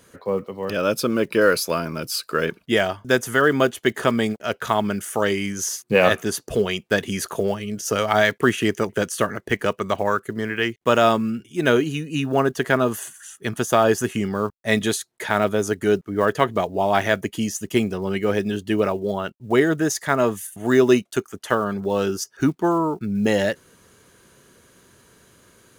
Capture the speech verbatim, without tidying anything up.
quote before. Yeah, that's a Mick Garris line. That's great. Yeah, that's very much becoming a common phrase yeah. at this point that he's coined. So I appreciate that that's starting to pick up in the horror community. But, um, you know, he, he wanted to kind of emphasize the humor and just kind of as a good, we already talked about, while I have the keys to the kingdom, let me go ahead and just do what I want. Where this kind of really took the turn was Hooper met